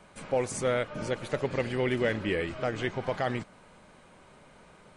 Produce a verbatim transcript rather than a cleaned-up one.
w Polsce z jakąś taką prawdziwą ligą N B A, także i chłopakami.